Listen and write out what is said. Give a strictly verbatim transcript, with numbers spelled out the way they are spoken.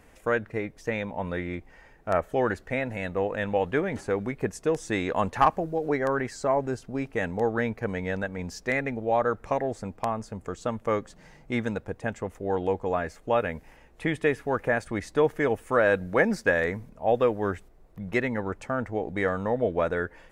Fred came on the uh, Florida's Panhandle, and while doing so, we could still see, on top of what we already saw this weekend, more rain coming in. That means standing water, puddles and ponds, and for some folks, even the potential for localized flooding. Tuesday's forecast, we still feel Fred. Wednesday, although we're getting a return to what will be our normal weather,